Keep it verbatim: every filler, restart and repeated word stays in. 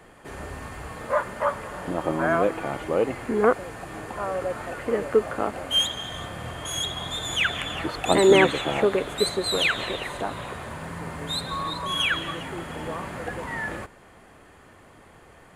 Nothing wrong with that calf, lady. No. She's a good calf. And now she'll get, this is where she gets stuck.